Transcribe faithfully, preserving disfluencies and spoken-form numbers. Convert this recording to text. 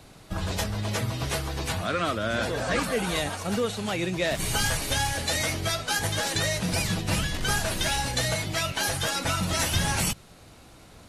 அதனால சைட் அடிங்க, சந்தோஷமா இருங்க.